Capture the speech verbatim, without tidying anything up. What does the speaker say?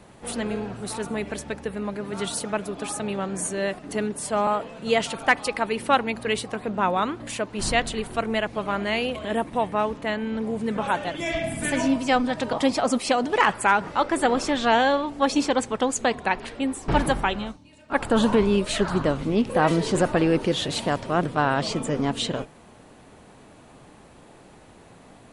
Przynajmniej myślę, z mojej perspektywy mogę powiedzieć, że się bardzo utożsamiłam z tym, co jeszcze w tak ciekawej formie, której się trochę bałam przy opisie, czyli w formie rapowanej, rapował ten główny bohater. W zasadzie nie wiedziałam, dlaczego część osób się odwraca. Okazało się, że właśnie się rozpoczął spektakl, więc bardzo fajnie. Aktorzy byli wśród widowni, tam się zapaliły pierwsze światła, dwa siedzenia w środku.